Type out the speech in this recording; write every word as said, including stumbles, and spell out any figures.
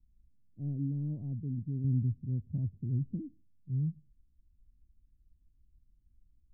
Uh, now I've been doing this work called creation. Mm-hmm.